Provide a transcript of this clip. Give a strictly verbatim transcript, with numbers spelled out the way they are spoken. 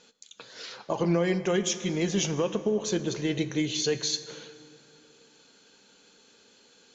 Auch im neuen deutsch-chinesischen Wörterbuch sind es lediglich sechs